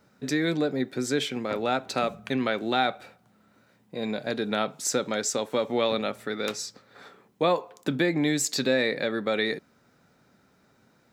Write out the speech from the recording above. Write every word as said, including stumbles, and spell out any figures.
Do let me position my laptop in my lap, and I did not set myself up well enough for this. Well, the big news today, everybody.